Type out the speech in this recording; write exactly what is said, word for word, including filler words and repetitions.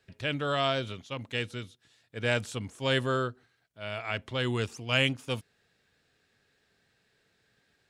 tenderize. In some cases, it adds some flavor. Uh, I play with length of